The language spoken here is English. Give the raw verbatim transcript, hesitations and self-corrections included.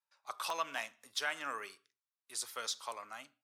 A column name, January is the first column name.